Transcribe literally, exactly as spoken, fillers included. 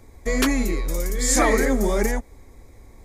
It is. So then what it